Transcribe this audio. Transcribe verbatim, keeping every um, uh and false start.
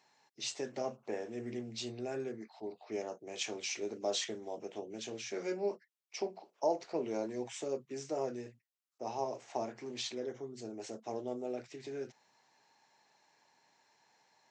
İşte dabbe, ne bileyim cinlerle bir korku yaratmaya çalışıyor ya da başka bir muhabbet olmaya çalışıyor ve bu çok alt kalıyor yani. Yoksa biz de hani daha farklı bir şeyler yapabiliriz. Hani mesela paranormal aktivitede